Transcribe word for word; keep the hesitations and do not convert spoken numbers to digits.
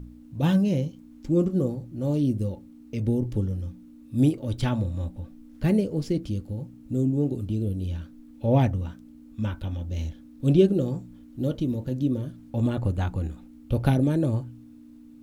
Bang'e thuondno noidho e bor polono mi ochamo moko. Kane osetieko, noluongo ondiegno niya, owadwa, maka maber. Ondiegno notimo ka gima omako dhakono. To kar mano,